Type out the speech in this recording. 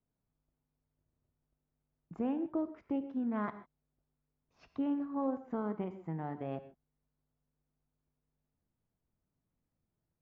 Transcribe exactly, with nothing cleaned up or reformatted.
全国的な試験放送ですので、